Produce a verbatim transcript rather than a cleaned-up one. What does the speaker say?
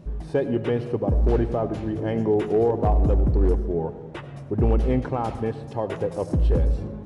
Set your bench to about a forty-five degree angle or about level three or four. We're doing incline bench to target that upper chest.